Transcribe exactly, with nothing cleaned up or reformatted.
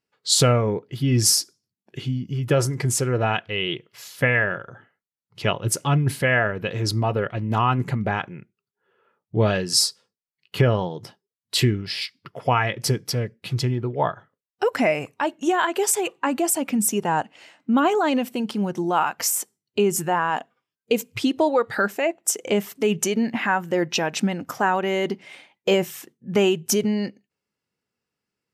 So he's he he doesn't consider that a fair kill. It's unfair that his mother, a non-combatant, was killed to sh- quiet to to continue the war. Okay, I yeah, I guess I I guess I can see that. My line of thinking with Lux is that if people were perfect, if they didn't have their judgment clouded, if they didn't